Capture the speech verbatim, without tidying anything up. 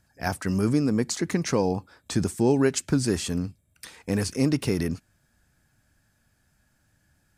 After moving the mixture control to the full rich position, and as indicated,